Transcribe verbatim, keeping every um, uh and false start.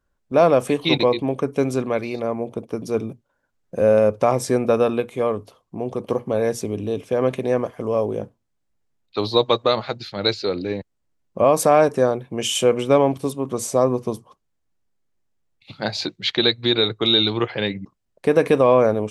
لا لا، في احكي لي خروجات كده. ممكن تنزل مارينا، ممكن تنزل آه، بتاع هاسيندا ده الليك يارد، ممكن تروح مراسي بالليل، في أماكن ياما حلوة أوي يعني. انت بتظبط بقى مع حد في مراسي ولا ايه؟ اه ساعات يعني، مش مش دايما بتظبط، بس ساعات بتظبط. مشكله كبيره لكل اللي بيروح هناك دي. كده كده اه يعني.